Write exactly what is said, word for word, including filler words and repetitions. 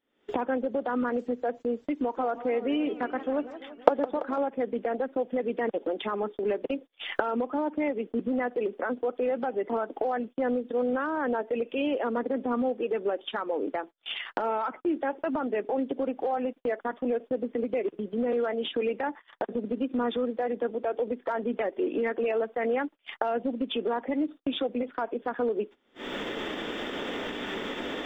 საგანგებო მანიფესტაციისთვის მოქალაქეები საქართველოს სხვადასხვა ქალაქებიდან და სოფლებიდან იყვნენ ჩამოსულები. მოქალაქეების დიდი ნაწილის ტრანსპორტირებაზე თავად კოალიცია მიზრუნნა, ნაწილი კი მათგან დამოუკიდებლად ჩამოვიდა. აქციის დაწყებამდე პოლიტიკური კოალიცია ქართული ოცნების ლიდერი ბიძინა ივანიშვილი და ზუგდიდის მაჟორიტარი დეპუტატობის კანდიდატი ირაკლი ალასანია ზუგდიდში ბლაქერნის ღვთისმშობლის ხატის სახელობის